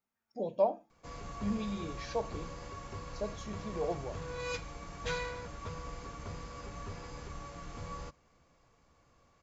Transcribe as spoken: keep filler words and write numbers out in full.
Pourtant, humilié, choqué, Satsuki le revoit.